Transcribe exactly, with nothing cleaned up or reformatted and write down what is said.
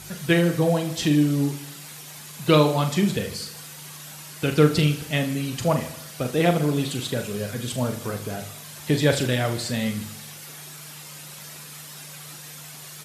they're going to go on Tuesdays, the thirteenth and the twentieth. But they haven't released their schedule yet. I just wanted to correct that. Because yesterday I was saying